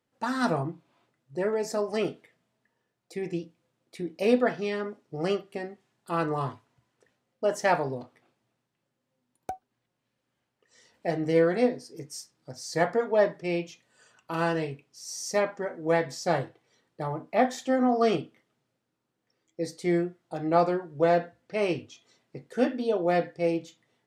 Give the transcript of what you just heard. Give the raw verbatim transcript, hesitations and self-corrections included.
bottom, there is a link to the to Abraham Lincoln Online. Let's have a look. And there it is. It's a separate web page on a separate website. Now, an external link is to another web page. It could be a web page